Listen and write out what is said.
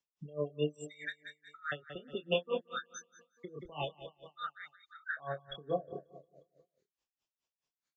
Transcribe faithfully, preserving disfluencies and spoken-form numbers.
No, this I think it never to reply uh, to Robert.